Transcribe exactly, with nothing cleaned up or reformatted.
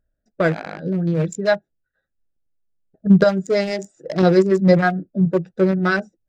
para la universidad. Entonces, a veces me dan un poquito de más